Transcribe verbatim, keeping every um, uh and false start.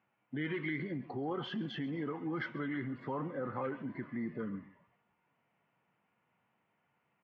Lediglich im Chor sind sie in ihrer ursprünglichen Form erhalten geblieben.